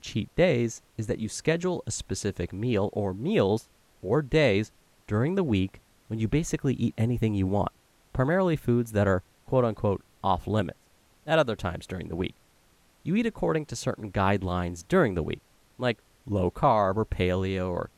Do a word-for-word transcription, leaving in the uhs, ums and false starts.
cheat days is that you schedule a specific meal or meals or days during the week when you basically eat anything you want, primarily foods that are quote-unquote off limits at other times during the week. You eat according to certain guidelines during the week, like low carb or paleo or